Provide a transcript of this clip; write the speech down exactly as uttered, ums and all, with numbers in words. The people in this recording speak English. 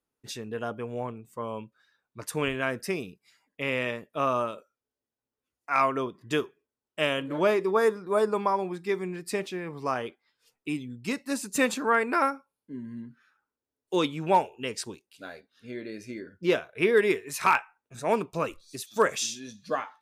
that I've been wanting from my twenty nineteen, and uh, I don't know what to do. And the way the way the way Lil Mama was giving the attention, it was like, either you get this attention right now, mm-hmm. or you won't next week. Like, here it is here. Yeah, here it is. It's hot. It's on the plate. It's fresh. It just dropped.